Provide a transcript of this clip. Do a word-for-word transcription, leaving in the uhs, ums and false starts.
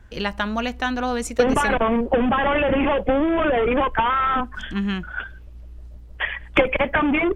¿La están molestando los jovencitos? Un varón, un varón le dijo tú, le dijo acá. Uh-huh. Que, que también